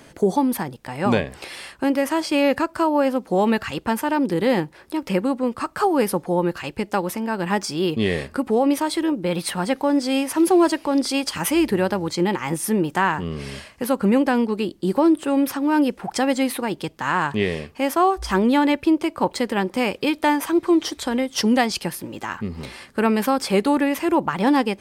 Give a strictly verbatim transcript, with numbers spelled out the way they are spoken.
보험사니까요. 네. 그런데 사실 카카오에서 보험을 가입한 사람들은 그냥 대부분 카카오에서 보험을 가입했다고 생각을 하지 예. 그 보험이 사실은 메리츠화재 건지 삼성화재 건지 자세히 들여다보지는 않습니다. 음. 그래서 금융당국이 이건 좀 상황이 복잡해질 수가 있겠다 예. 해서 작년에 핀테크 업체들한테 일단 상품 추천을 중단시켰습니다. 음흠. 그러면서 제도를 새로 마련하겠다.